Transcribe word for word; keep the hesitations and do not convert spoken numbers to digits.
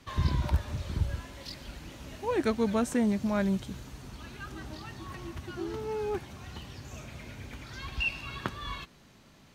Ой, какой бассейник маленький.